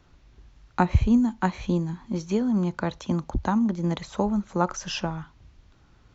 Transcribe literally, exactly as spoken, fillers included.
афина афина сделай мне картинку там где нарисован флаг сша